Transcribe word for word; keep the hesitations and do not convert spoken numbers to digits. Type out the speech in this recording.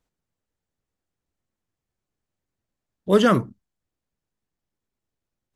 Hocam